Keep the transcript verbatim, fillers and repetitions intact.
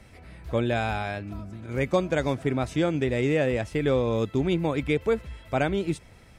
con la recontra confirmación de la idea de hacerlo tú mismo, y que después, para mí,